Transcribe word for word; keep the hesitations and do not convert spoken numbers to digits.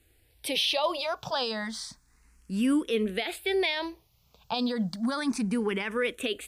to show your players you invest in them and you're willing to do whatever it takes